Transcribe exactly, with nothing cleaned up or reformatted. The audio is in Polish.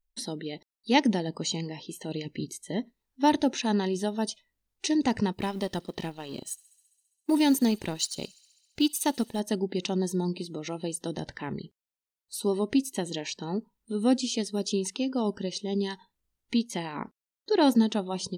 sobie, jak daleko sięga historia pizzy, warto przeanalizować, czym tak naprawdę ta potrawa jest. Mówiąc najprościej, pizza to placek upieczony z mąki zbożowej z dodatkami. Słowo pizza zresztą wywodzi się z łacińskiego określenia pizzea, które oznacza właśnie